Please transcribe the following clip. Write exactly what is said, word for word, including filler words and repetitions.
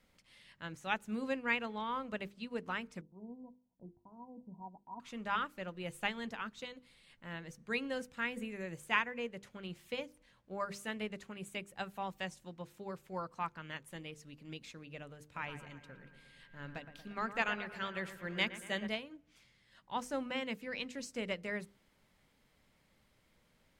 Um, so that's moving right along, but if you would like to bring a pie to have auctioned off, it'll be a silent auction. Um, is bring those pies either the Saturday the twenty-fifth or Sunday the twenty-sixth of Fall Festival before four o'clock on that Sunday, so we can make sure we get all those pies entered. Um, but mark that on your calendars for next Sunday. Also, men, if you're interested, there's